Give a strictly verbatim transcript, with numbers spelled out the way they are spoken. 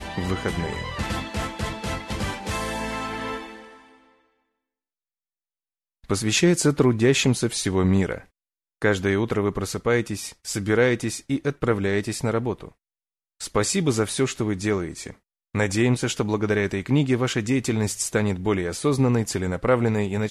в выходные. Посвящается трудящимся всего мира. Каждое утро вы просыпаетесь, собираетесь и отправляетесь на работу. Спасибо за все, что вы делаете. Надеемся, что благодаря этой книге ваша деятельность станет более осознанной, целенаправленной и начнет